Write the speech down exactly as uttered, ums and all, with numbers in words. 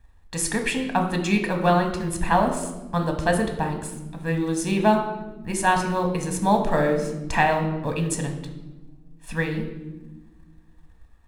Description of the Duke of Wellington's palace on the pleasant banks of the Lusiva. This article is a small prose, tale, or incident. three.